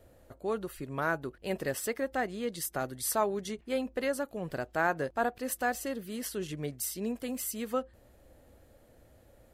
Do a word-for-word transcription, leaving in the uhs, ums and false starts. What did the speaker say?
Acordo firmado entre a Secretaria de Estado de Saúde e a empresa contratada para prestar serviços de medicina intensiva